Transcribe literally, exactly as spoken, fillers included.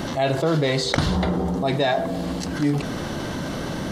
at a third base, like that, you